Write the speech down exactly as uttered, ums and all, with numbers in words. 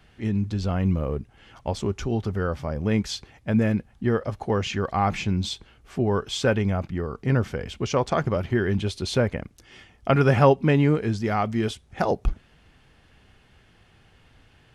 in design mode. Also a tool to verify links, and then your, of course, your options for setting up your interface, which I'll talk about here in just a second. Under the Help menu is the obvious Help.